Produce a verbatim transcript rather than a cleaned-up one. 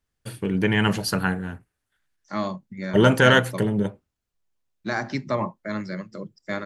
في الدنيا هنا مش احسن حاجه يعني. اه، هي ولا انت ايه رايك في فعلا طبعا. الكلام ده؟ لا اكيد طبعا، فعلا زي ما انت قلت فعلا.